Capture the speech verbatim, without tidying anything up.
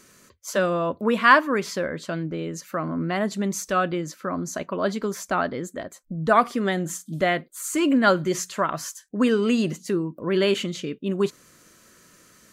So we have research on this from management studies, from psychological studies, that documents that signal distrust will lead to relationship in which